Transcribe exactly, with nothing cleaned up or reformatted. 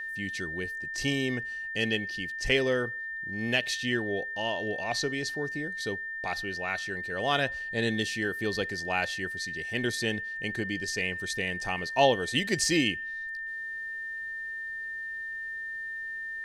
future with the team. And then Keith Taylor next year will uh, will also be his fourth year, so possibly his last year in Carolina. And then this year it feels like his last year for C J Henderson, and could be the same for Stan Thomas Oliver. So you could see